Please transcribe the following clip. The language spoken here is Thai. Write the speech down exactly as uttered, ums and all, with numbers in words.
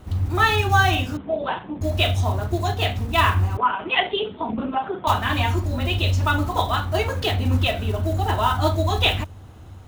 ไม่เว้ยคือกูอะกูเก็บของแล้วกูก็เก็บทุกอย่างแล้วอะเนี่ยที่ของมึงแล้วคือก่อนหน้านี้คือกูไม่ได้เก็บใช่ป่ะมึงก็บอกว่าเอ้ยมึงเก็บดิมึงเก็บดิแล้วกูก็แบบว่าเออกูก็เก็บ